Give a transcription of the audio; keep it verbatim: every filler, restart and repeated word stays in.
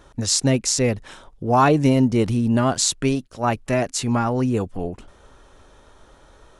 The snake said, "Why then did he not speak like that to my Leopold?"